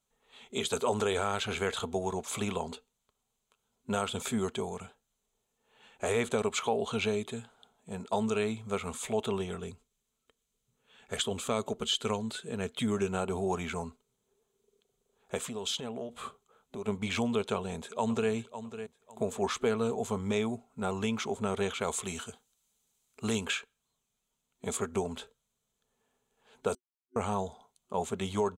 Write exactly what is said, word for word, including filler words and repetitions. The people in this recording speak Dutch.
is dat André Hazes werd geboren op Vlieland, naast een vuurtoren. Hij heeft daar op school gezeten en André was een vlotte leerling. Hij stond vaak op het strand en hij tuurde naar de horizon. Hij viel al snel op door een bijzonder talent. André, André kon voorspellen of een meeuw naar links of naar rechts zou vliegen. Links. En verdomd. Dat verhaal over de Jordaan